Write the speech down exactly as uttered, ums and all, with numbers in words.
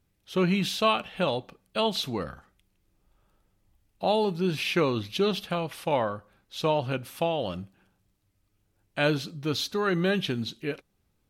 So he sought help elsewhere. All of this shows just how far Saul had fallen. As the story mentions, it